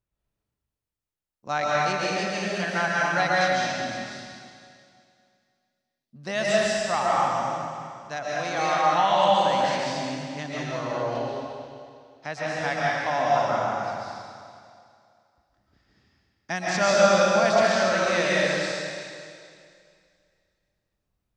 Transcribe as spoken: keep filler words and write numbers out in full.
Like, even if they're not directions, this problem that we are all facing in the world has impacted all our lives. And so the question really is,